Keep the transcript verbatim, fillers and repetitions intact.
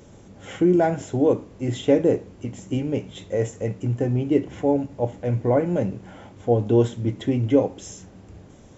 freelance work is shattered its image as an intermediate form of employment for those between jobs